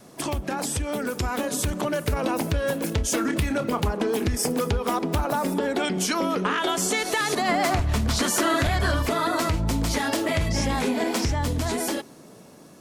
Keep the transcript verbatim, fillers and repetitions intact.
Trop audacieux, le paresseux connaîtra la fin. Celui qui ne prend pas de risque ne verra pas la main de Dieu. Alors cette année, je serai devant, jamais derrière.